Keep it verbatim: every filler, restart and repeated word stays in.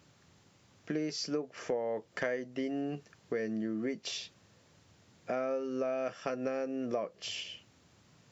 please look for Kaiden when you reach Alaunia Lodge